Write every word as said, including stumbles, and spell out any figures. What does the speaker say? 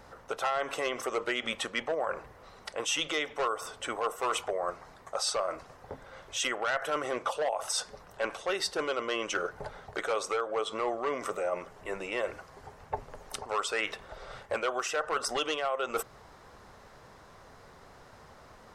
The time came for the baby to be born, and she gave birth to her firstborn, a son. She wrapped him in cloths and placed him in a manger, because there was no room for them in the inn. Verse eight, and there were shepherds living out in the